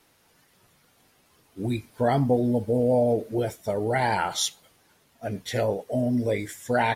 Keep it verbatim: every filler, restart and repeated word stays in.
We crumble the ball with a rasp until only fractions